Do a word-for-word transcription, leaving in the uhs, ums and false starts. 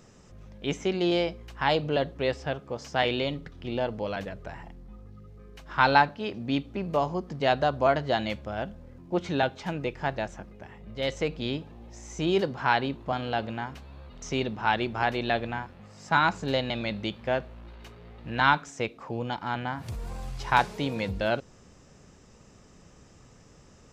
इसीलिए high blood pressure को silent killer बोला जाता है। हालांकि बीपी बहुत ज़्यादा बढ़ जाने पर कुछ लक्षण देखा जा सकता है, जैसे कि सिर भारीपन लगना, सिर भारी भारी लगना, सांस लेने में दिक्कत, नाक से खून आना, छाती में दर्द,